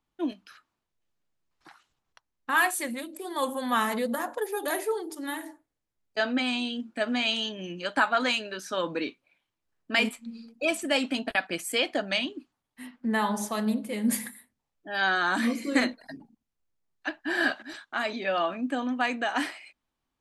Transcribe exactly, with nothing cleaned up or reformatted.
junto. Ah, você viu que o novo Mario dá pra jogar junto, né? Também, também. Eu tava lendo sobre. Mas Ele- esse daí tem pra P C também? Não, só Nintendo. Ah, No Switch. aí, ó, então não vai dar.